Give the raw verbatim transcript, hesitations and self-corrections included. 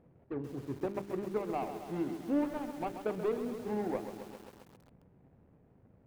tem um, um sistema prisional que pula, mas também inclua.